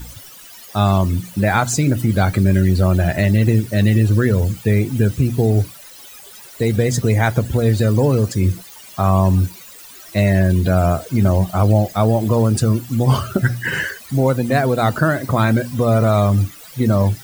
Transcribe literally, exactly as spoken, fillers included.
Um, I've seen a few documentaries on that, and it is and it is real. They the people they basically have to pledge their loyalty. Um, and uh, you know, I won't I won't go into more more than that with our current climate, but um, you know,